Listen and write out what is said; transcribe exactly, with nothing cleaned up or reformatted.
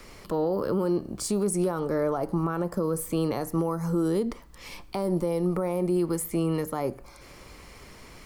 When she was younger, like Monica was seen as more hood, and then Brandy was seen as like